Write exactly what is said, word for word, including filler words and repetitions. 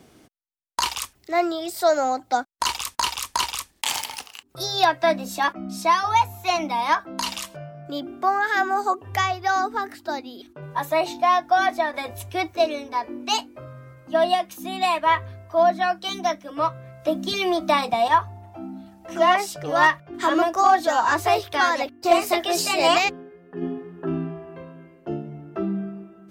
何その音。いい音でしょ。シャウエッセンだよ。日本ハム北海道ファクトリー旭川工場で作ってるんだって。予約すれば工場見学もできるみたいだよ。詳しくはハム工場旭川で検索してね。